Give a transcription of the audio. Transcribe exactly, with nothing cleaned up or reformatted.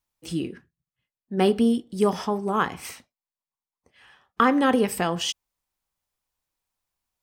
you, maybe your whole life. I'm Nadia Felsch.